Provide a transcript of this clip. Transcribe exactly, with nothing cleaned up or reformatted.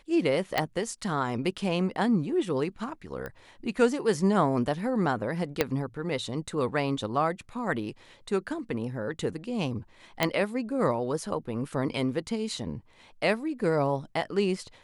Edith at this time became unusually popular because it was known that her mother had given her permission to arrange a large party to accompany her to the game, and every girl was hoping for an invitation. Every girl, at least,